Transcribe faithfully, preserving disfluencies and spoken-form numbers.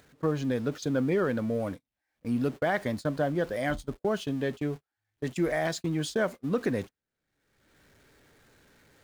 the person that looks in the mirror in the morning and you look back, and sometimes you have to answer the question that you that you're asking yourself, looking at you.